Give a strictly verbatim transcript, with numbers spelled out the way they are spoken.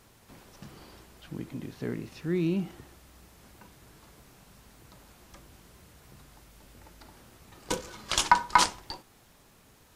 So we can do thirty-three.